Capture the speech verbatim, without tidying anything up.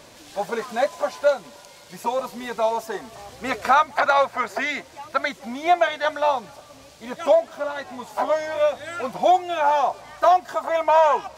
die vielleicht nicht verstehen, wieso wir da sind. Wir kämpfen auch für sie, damit niemand in diesem Land in der Dunkelheit muss frieren und Hunger haben. Danke vielmals!